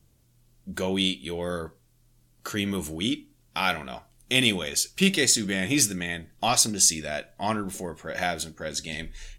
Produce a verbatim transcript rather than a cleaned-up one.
go eat your cream of wheat. I don't know. Anyways, P K Subban, he's the man. Awesome to see that. On or before Habs and Preds game.